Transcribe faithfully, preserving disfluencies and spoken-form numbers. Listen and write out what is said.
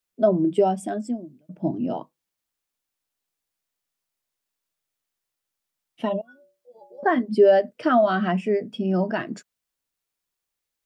那我们就要相信我们的朋友。反正我我感觉看完还是挺有感触。